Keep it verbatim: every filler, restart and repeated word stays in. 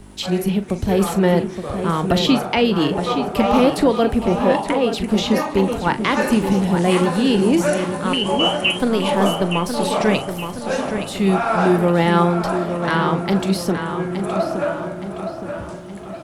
She needs a hip replacement, um, but she's eighty. Compared to a lot of people her age, because she's been quite active in her later years, um, definitely has the muscle strength to move around um, and do some.